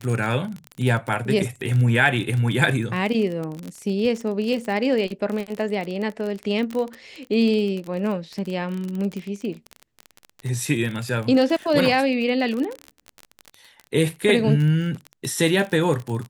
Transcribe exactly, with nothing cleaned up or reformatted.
explorado y aparte Y que es es, es muy árido, es muy árido. árido, sí, eso vi, es árido y hay tormentas de arena todo el tiempo y bueno, sería muy difícil. Eh, Sí, ¿Y demasiado. no se Bueno, podría vivir en la luna? es que Pregun- mm, sería peor. ¿Por